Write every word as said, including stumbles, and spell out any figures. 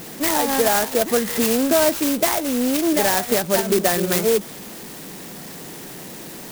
Ay, gracias por fin. Cosita linda. Gracias por invitarme.